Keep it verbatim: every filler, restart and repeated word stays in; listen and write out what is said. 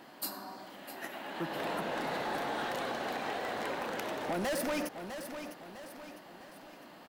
When this week, when this week, when this week,